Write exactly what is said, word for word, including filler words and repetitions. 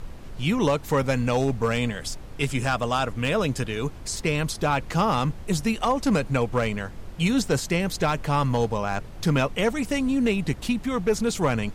You look for the no-brainers. If you have a lot of mailing to do, Stamps dot com is the ultimate no-brainer. Use the Stamps dot com mobile app to mail everything you need to keep your business running